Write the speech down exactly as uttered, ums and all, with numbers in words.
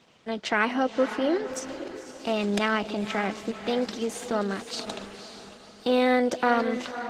I try her perfumes, and now I can try it. Thank you so much. And um